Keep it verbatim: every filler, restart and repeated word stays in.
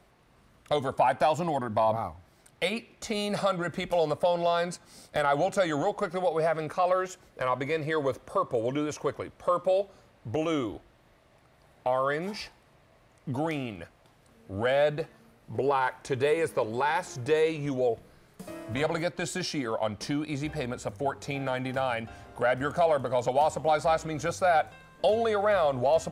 Over five thousand ordered, Bob. Wow. eighteen hundred people on the phone lines. And I will tell you real quickly what we have in colors. And I'll begin here with purple. We'll do this quickly. Purple, blue, orange, green, red, black. Today is the last day you will be able to get this this year on two easy payments of fourteen ninety-nine. Grab your color because a while supplies last means just that. Only around while supplies